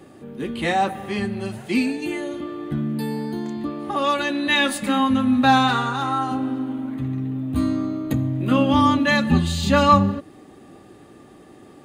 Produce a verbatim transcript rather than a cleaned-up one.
The calf in the field, or a nest on the bough, no one ever showed